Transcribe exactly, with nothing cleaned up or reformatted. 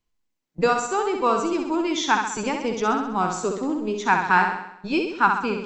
داستان بازی خود شخصیت جان مارستون می‌چرخد یک هفته